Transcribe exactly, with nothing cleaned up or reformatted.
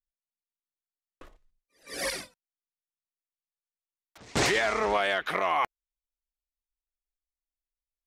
Первая кровь!